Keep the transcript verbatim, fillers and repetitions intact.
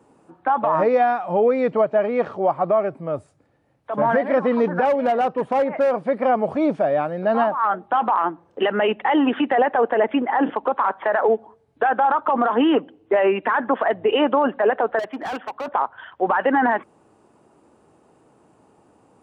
طبعا هي هوية وتاريخ وحضارة مصر. ففكرة ان الدولة لا تسيطر فكرة مخيفة، يعني ان انا طبعا طبعا لما يتقال لي في ثلاثة وثلاثين ألف قطعة اتسرقوا، ده ده رقم رهيب. ده يتعدوا في قد ايه دول ثلاثة وثلاثين ألف قطعة؟ وبعدين انا